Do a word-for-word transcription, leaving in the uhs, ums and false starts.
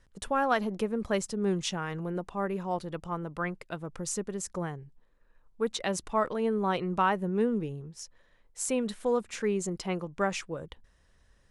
The twilight had given place to moonshine when the party halted upon the brink of a precipitous glen, which, as partly enlightened by the moonbeams, seemed full of trees and tangled brushwood.